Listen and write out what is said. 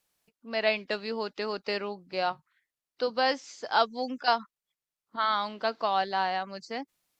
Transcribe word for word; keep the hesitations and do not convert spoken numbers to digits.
मेरा इंटरव्यू होते होते रुक गया। तो बस अब उनका, हाँ उनका कॉल आया मुझे।